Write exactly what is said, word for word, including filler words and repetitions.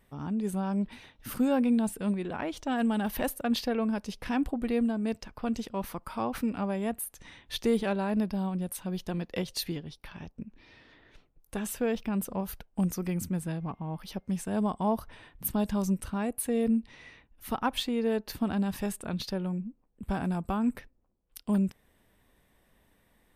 waren, die sagen, früher ging das irgendwie leichter, in meiner Festanstellung hatte ich kein Problem damit, da konnte ich auch verkaufen, aber jetzt stehe ich alleine da und jetzt habe ich damit echt Schwierigkeiten. Das höre ich ganz oft und so ging es mir selber auch. Ich habe mich selber auch zweitausenddreizehn verabschiedet von einer Festanstellung bei einer Bank und